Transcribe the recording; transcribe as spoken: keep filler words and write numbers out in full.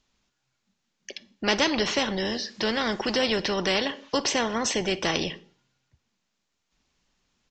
Madame de Ferneuse donna un coup d'œil autour d'elle, observant ces détails.